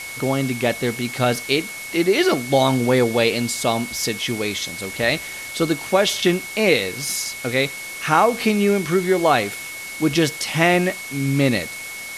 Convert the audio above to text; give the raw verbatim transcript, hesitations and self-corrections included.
going to get there because it it is a long way away in some situations, okay? So the question is, okay, how can you improve your life with just ten minutes?